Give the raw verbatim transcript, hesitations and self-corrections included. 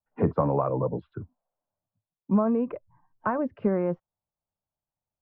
hits on a lot of levels too. Monique, I was curious.